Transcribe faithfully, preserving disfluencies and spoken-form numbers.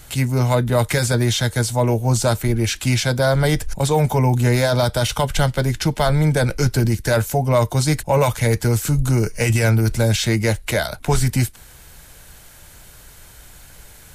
kívül hagyja a kezelésekhez való hozzáférés késedelmeit, az onkológiai ellátás kapcsán pedig csupán minden ötödik terv foglalkozik a lakhelytől függő egyenlőtlenségekkel. Pozitív